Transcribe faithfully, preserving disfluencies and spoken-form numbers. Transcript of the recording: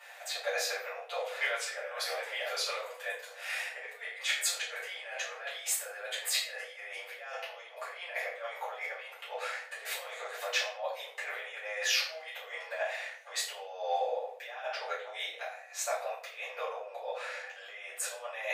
Grazie per essere venuto. Grazie caro, sono contento. Vincenzo Geratina, giornalista dell'agenzia inviato in Ucraina, che abbiamo in collegamento telefonico, che facciamo intervenire subito in questo viaggio che lui sta compiendo lungo le zone